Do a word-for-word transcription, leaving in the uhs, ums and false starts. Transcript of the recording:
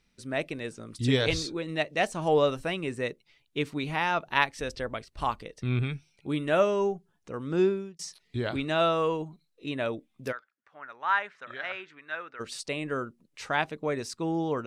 mechanisms. To, yes. And when that, that's a whole other thing is that if we have access to everybody's pocket, mm-hmm. we know their moods. Yeah. We know, you know, their point of life, their yeah. age. We know their standard traffic way to school or